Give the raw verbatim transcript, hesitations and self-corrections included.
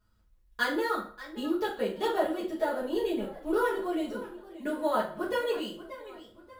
అన్నా, ఇంత పెద్ద బరువు ఎత్తుతావని నేనెప్పుడూ అనుకోలేదు. నువ్వు అద్భుతమివి.